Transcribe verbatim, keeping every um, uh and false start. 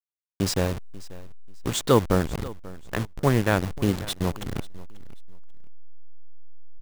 he said, he said, we're still burning, and pointed out a bead of smoke to me.